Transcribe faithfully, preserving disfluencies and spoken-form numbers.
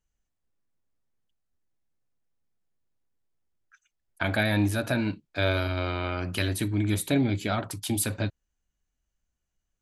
Kanka yani zaten eee, gelecek bunu göstermiyor ki artık kimse